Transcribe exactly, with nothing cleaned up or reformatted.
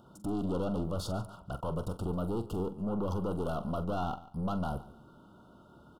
iria rĩa Naivasha na kwambata kĩrĩma gĩkĩ mũndũ ahũthagĩra mathaa mana.